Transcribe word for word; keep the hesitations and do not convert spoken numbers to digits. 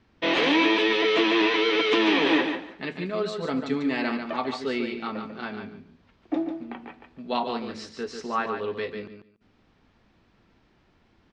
And if you notice what I'm doing that, I'm obviously um, I'm wobbling this, this slide a little bit. And